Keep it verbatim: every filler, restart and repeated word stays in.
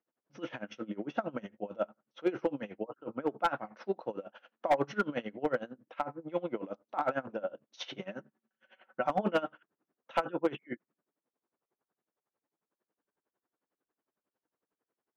资产是流向美国的，所以说美国是没有办法出口的，导致美国人他拥有了大量的钱，然后呢，他就会去